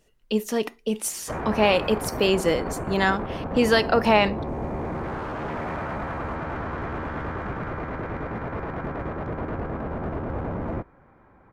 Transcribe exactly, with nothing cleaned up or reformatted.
It's like, it's, okay, it's phases, you know? He's like, okay.